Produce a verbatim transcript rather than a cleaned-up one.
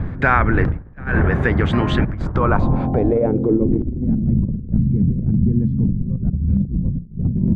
tablet y tal vez ellos no usen pistolas. Pelean con lo que crean, no hay correas que vean quién les controla. Su voz hambrienta